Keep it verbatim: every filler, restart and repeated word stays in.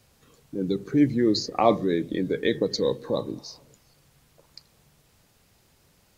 than the previous outbreak in the Equator Province.